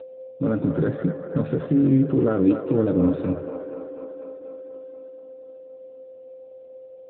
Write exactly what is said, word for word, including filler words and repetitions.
No la encontré, sí. No sé si tú la has visto o la conoces.